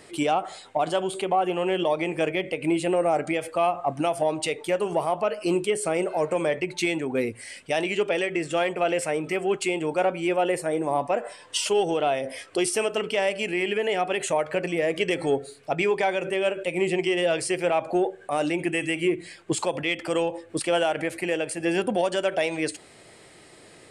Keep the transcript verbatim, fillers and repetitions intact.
किया और जब उसके बाद इन्होंने लॉगिन करके टेक्नीशियन और आरपीएफ का अपना फॉर्म चेक किया तो वहाँ पर इनके साइन ऑटोमेटिक चेंज हो गए, यानी कि जो पहले डिसजॉइंट वाले साइन थे वो चेंज होकर अब ये वाले साइन वहाँ पर शो हो रहा है। तो इससे मतलब क्या है कि रेलवे ने यहाँ पर एक शॉर्टकट लिया है कि देखो अभी वो क्या करते हैं, अगर टेक्नीशियन के लिए अलग से फिर आपको लिंक दे देगी, उसको अपडेट करो, उसके बाद आरपीएफ के लिए अलग से दे दे, तो बहुत ज़्यादा टाइम वेस्ट